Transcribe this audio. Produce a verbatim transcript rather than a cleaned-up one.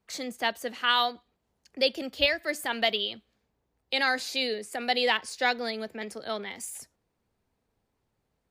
action steps of how they can care for somebody in our shoes, somebody that's struggling with mental illness.